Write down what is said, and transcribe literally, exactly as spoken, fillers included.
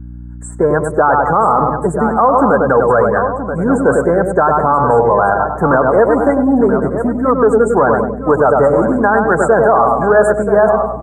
Stamps dot com is the ultimate no-brainer. Use the Stamps dot com mobile app to mail everything you need to keep your business running with up to eighty-nine percent off U S P S.